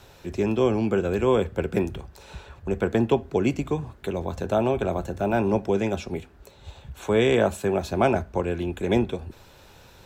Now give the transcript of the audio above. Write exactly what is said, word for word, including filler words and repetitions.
convirtiendo en un verdadero esperpento, un esperpento político que los bastetanos y que las bastetanas no pueden asumir. Fue hace unas semanas por el incremento